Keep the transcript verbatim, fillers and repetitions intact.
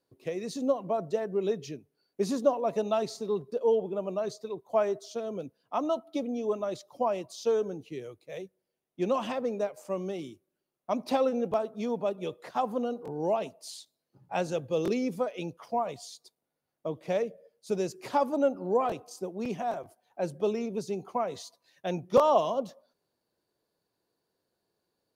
Okay, this is not about dead religion. This is not like a nice little, oh, we're going to have a nice little quiet sermon. I'm not giving you a nice quiet sermon here, okay? You're not having that from me. I'm telling about you about your covenant rights as a believer in Christ, okay? So there's covenant rights that we have as believers in Christ. And God